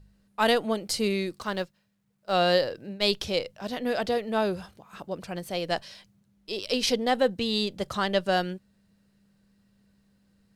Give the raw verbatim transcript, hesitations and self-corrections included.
I don't want to kind of uh, make it, I don't know, I don't know what I'm trying to say, that it, it should never be the kind of, um,